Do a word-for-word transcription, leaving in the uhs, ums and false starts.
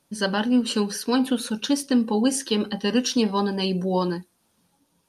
"Zabarwił się w słońcu soczystym połyskiem eterycznie wonnej błony."